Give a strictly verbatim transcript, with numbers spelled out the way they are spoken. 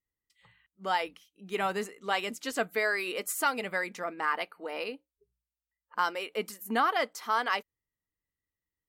Like, you know, this, like, it's just a very, it's sung in a very dramatic way. Um, it, it's not a ton. I